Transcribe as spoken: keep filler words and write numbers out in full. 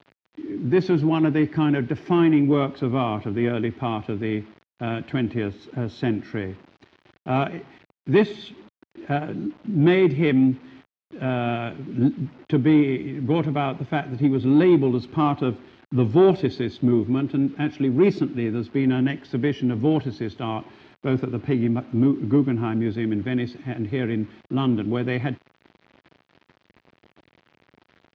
this was one of the kind of defining works of art of the early part of the uh, twentieth uh, century. Uh, this uh, made him uh, to be, brought about the fact that he was labelled as part of the Vorticist movement, and actually recently there's been an exhibition of Vorticist art both at the Peggy Guggenheim Museum in Venice and here in London, where they had